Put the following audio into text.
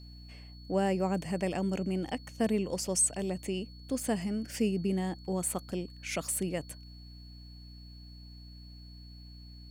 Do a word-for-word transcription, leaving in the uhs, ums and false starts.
ويعد هذا الأمر من أكثر الأسس التي تساهم في بناء وصقل شخصية